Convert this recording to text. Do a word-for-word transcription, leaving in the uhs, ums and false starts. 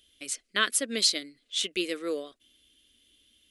Not submission should be the rule.